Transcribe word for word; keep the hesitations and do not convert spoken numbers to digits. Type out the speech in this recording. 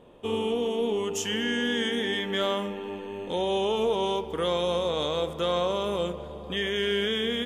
Учи мя, о правда, не